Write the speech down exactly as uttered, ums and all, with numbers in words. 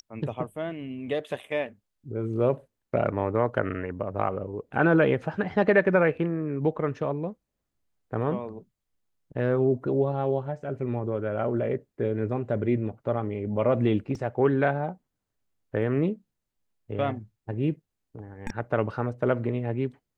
انت حرفيا جايب سخان. بالظبط. فالموضوع كان يبقى صعب أوي. انا لا، فاحنا احنا كده كده رايحين بكره ان شاء الله. ان تمام. شاء الله. آه، وك- وه- وهسأل في الموضوع ده لو لقيت نظام تبريد محترم يبرد لي الكيسة كلها. فاهمني؟ يعني فاهم. هجيب، يعني حتى لو ب خمس تلاف جنيه هجيبه.